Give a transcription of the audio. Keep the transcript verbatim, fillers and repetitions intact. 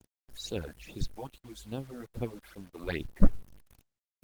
search, his body was never recovered from the lake.